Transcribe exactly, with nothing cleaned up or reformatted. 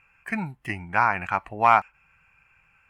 ขึ้นจริงได้นะครับเพราะว่า